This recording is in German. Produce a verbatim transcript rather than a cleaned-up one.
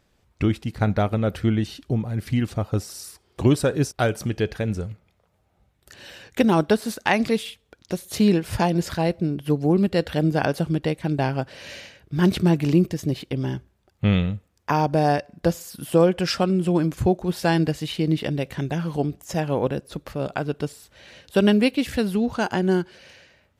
durch die Kandare natürlich um ein Vielfaches größer ist als mit der Trense. Genau, das ist eigentlich das Ziel, feines Reiten, sowohl mit der Trense als auch mit der Kandare. Manchmal gelingt es nicht immer. Hm. Aber das sollte schon so im Fokus sein, dass ich hier nicht an der Kandare rumzerre oder zupfe. Also das, sondern wirklich versuche, eine